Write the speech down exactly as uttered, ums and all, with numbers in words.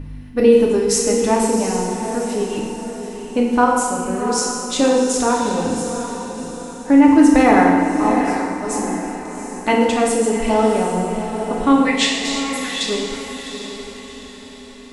Beneath a loose, thin dressing gown, her feet, in felt slippers, showed stockings. Her neck was bare, all but her bosom, and the tresses of pale yellow, upon which she was richly